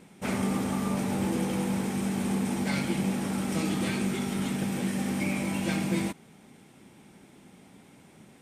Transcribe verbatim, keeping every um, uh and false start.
การที่ต้องอย่างที่จำเป็น